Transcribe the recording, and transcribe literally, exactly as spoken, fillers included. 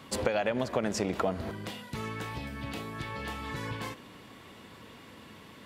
Nos pegaremos con el silicón.